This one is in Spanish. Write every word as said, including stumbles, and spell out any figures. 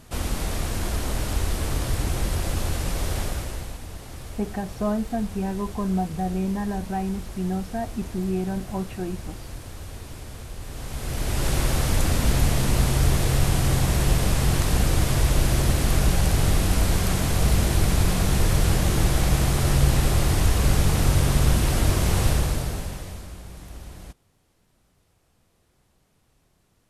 Se casó en Santiago con Magdalena Larraín Espinosa y tuvieron ocho hijos.